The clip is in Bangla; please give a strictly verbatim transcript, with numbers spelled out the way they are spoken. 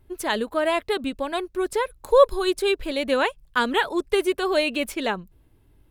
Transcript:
চালু করা একটা বিপণন প্রচার খুব হইচই ফেলে দেওয়ায় আমরা উত্তেজিত হয়ে গেছিলাম।